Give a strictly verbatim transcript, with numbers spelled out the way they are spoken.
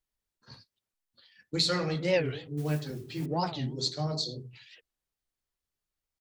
We certainly did. We went to Pewaukee, Wisconsin.